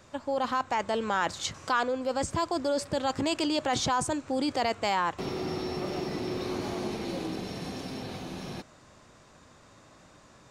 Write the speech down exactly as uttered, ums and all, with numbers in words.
हो रहा पैदल मार्च। कानून व्यवस्था को दुरुस्त रखने के लिए प्रशासन पूरी तरह तैयार।